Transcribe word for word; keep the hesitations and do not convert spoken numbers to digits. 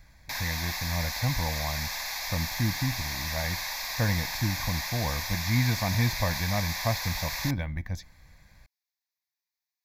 transition on a temporal one from two to three, right? Starting at two twenty-four. But Jesus on his part did not entrust himself to them because